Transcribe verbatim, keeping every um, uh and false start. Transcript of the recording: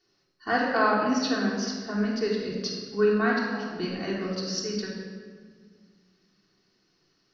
Had our instruments permitted it, we might have been able to see to